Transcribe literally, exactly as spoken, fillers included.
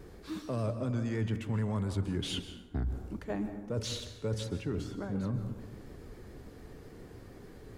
Uh, under the age of twenty-one is abuse. Huh. Okay. That's, that's the truth, right. You know?